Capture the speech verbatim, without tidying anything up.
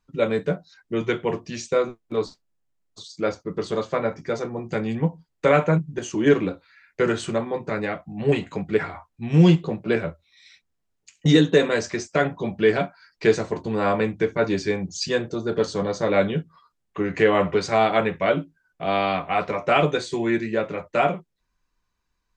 planeta, los deportistas, los, las personas fanáticas al montañismo tratan de subirla, pero es una montaña muy compleja, muy compleja. Y el tema es que es tan compleja que desafortunadamente fallecen cientos de personas al año que que van pues a, a Nepal a, a tratar de subir y a tratar